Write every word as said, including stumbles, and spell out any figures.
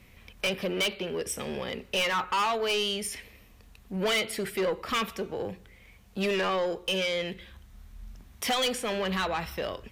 and connecting with someone. And I always wanted to feel comfortable, you know, in telling someone how I felt.